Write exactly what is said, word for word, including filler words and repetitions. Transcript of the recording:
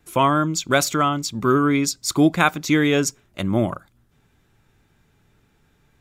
farms, restaurants, breweries, school cafeterias, and more.